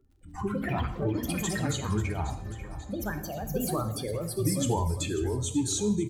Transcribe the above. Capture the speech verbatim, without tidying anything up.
These raw materials will soon be